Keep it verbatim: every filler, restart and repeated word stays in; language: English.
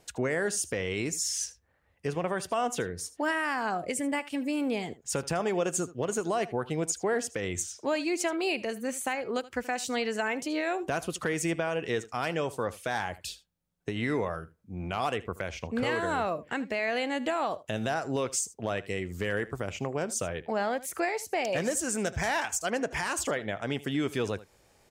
Squarespace is one of our sponsors. Wow, isn't that convenient? So tell me, what is it, what is it like working with Squarespace? Well, you tell me. Does this site look professionally designed to you? That's what's crazy about it is I know for a fact that you are not a professional coder. No, I'm barely an adult. And that looks like a very professional website. Well, it's Squarespace. And this is in the past. I'm in the past right now. I mean, for you, it feels like